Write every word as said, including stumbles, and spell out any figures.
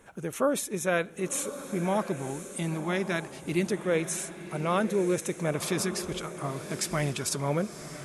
The first is that it's remarkable in the way that it integrates a non-dualistic metaphysics, which I'll explain in just a moment,